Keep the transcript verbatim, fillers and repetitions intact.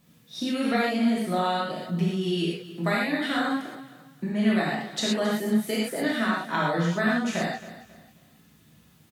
he would write in his log, the Reinhardt minaret took less than six and a half hours round trip.